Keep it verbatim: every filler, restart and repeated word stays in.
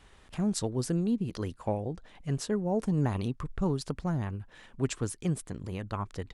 Council was immediately called, and Sir Walter Manny proposed a plan, which was instantly adopted.